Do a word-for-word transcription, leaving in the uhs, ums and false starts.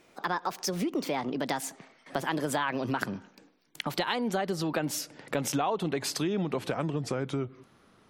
aber oft so wütend werden über das, was andere sagen und machen. Auf der einen Seite so ganz, ganz laut und extrem und auf der anderen Seite